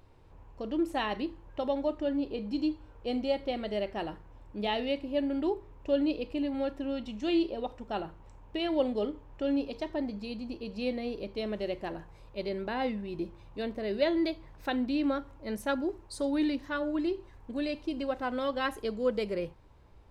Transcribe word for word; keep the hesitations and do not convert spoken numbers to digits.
ko ɗum saabi toɓo tolni e ɗiɗi e nder temedere kala jaweki hendu ndu tolni e kilométre ji joyi e waktu kala peewol ngol tolni e capanɗe jeeɗiɗi e jeenayi e temedere kala eɗen mbawi wiide yontere welde fandima en saabu so wuli ha wuli ngule kiɗɗi wata nogas e goo degré